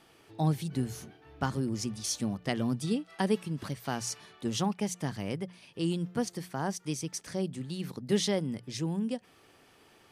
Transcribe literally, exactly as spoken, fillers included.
Envie de vous, paru aux éditions Talendier, avec une préface de Jean Castarède et une postface des extraits du livre d'Eugène Jung,